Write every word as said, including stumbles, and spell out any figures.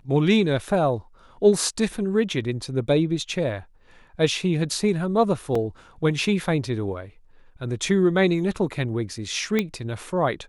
Morlina fell, all stiff and rigid, into the baby's chair, as she had seen her mother fall when she fainted away, and the two remaining little Kenwigses shrieked in affright